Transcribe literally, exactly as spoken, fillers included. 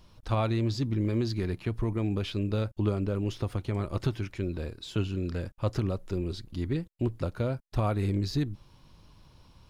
Tarihimizi bilmemiz gerekiyor. Programın başında Ulu Önder Mustafa Kemal Atatürk'ün de sözünde hatırlattığımız gibi mutlaka tarihimizi